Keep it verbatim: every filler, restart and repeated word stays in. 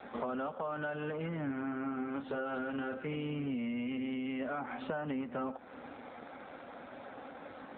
خلقنا الإنسان في أحسن تقويم